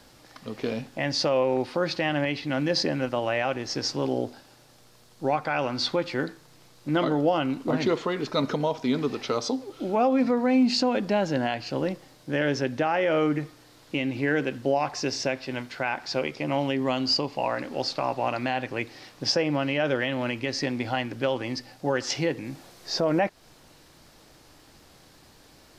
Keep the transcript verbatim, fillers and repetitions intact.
Okay. And so first animation on this end of the layout is this little Rock Island switcher. Number Are, one... Aren't you afraid it's going to come off the end of the trestle? Well, we've arranged so it doesn't, actually. There's a diode in here that blocks this section of track, so it can only run so far and it will stop automatically. The same on the other end when it gets in behind the buildings where it's hidden. So next